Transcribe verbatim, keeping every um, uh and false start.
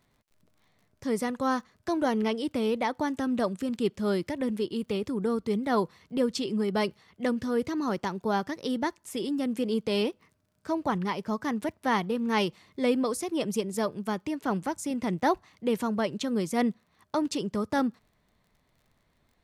Thời gian qua, Công đoàn ngành y tế đã quan tâm động viên kịp thời các đơn vị y tế thủ đô tuyến đầu điều trị người bệnh, đồng thời thăm hỏi tặng quà các y bác sĩ, nhân viên y tế. Không quản ngại khó khăn vất vả đêm ngày, lấy mẫu xét nghiệm diện rộng và tiêm phòng vaccine thần tốc để phòng bệnh cho người dân. Ông Trịnh Tố Tâm,